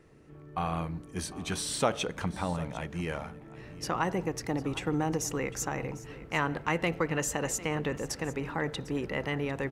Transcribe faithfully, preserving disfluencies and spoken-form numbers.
um, is just such a compelling idea. So I think it's going to be tremendously exciting, and I think we're going to set a standard that's going to be hard to beat at any other